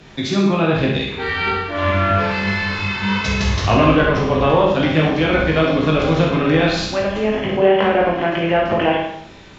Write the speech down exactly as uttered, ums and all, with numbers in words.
Conexión con la D G T. Hablamos ya con su portavoz, Alicia Gutiérrez. ¿Qué tal? ¿Cómo están las cosas? Buenos días. Buenos días. Se puede hablar con tranquilidad por las...